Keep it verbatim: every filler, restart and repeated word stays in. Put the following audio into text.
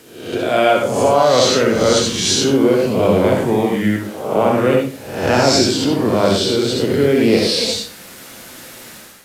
Uh, far Australian Post, which is still working, by the way, for all you wondering, how does it still provide service for her? Yes.